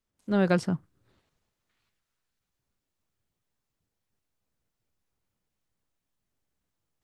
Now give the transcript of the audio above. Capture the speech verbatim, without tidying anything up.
No me calza.